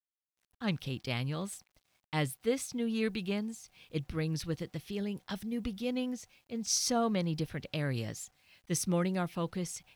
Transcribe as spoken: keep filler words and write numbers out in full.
I'm Kate Daniels. As this new year begins, it brings with it the feeling of new beginnings in so many different areas. This morning, our focus